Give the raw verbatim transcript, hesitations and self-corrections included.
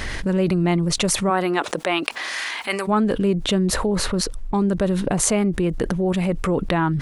The leading man was just riding up the bank, and the one that led Jim's horse was on the bit of a sand bed that the water had brought down.